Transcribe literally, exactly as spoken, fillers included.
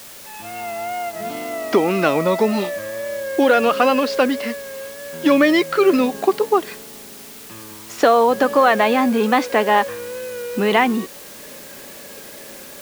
どんな女子もオラの鼻の下見て嫁に来るのを断る。そう男は悩んでいましたが、村に